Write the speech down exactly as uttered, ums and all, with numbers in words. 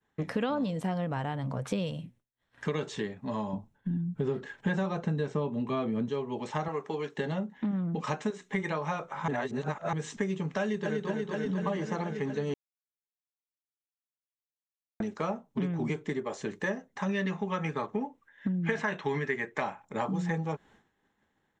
그런 어, 인상을 말하는 거지. 그렇지. 어. 음, 그래서 회사 같은 데서 뭔가 면접을 보고 사람을 뽑을 때는 뭐 음, 같은 스펙이라고 하, 하면 스펙이 좀 딸리더라도, 아, 이 사람이 굉장히 하니까 우리 음, 고객들이 봤을 때 당연히 호감이 가고 음, 회사에 도움이 되겠다라고 음. 생각.